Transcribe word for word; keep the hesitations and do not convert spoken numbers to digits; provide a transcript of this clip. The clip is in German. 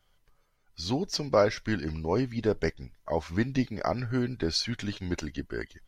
So zum Beispiel im Neuwieder Becken auf windigen Anhöhen des südlichen Mittelgebirge.